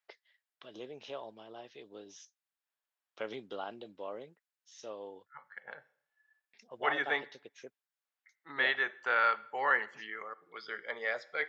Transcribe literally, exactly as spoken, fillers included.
But living here all my life, it was very bland and boring. So okay. a What do while you back, I think took a trip. Yeah. made it uh, boring for you, or was there any aspect